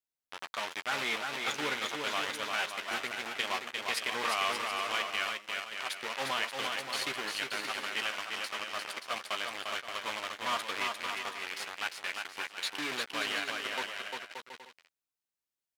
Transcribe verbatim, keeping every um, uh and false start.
kausi väliin. Suurin osa pelaajista päästä kuitenkin pelaa kesken uraa on vaikea astua omaehtoisesti sivuun ja tämän saman dilemman ovat vastasti kamppailemaan myös vaikka tuomalla maastohiihtoon lähteeksi skiille vai jäädä